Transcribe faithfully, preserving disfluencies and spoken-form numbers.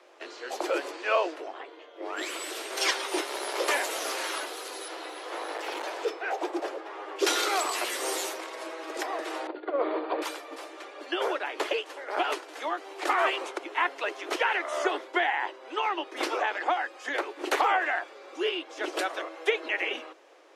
Answers to no one. Know what I hate about your kind? You act like you got it so bad. Normal people have it hard too. Harder. We just have the dignity